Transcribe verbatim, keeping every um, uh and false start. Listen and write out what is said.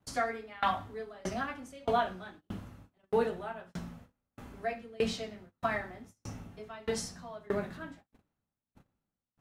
starting out realizing, oh, I can save a lot of money and avoid a lot of regulation and requirements if I just call everyone a contractor.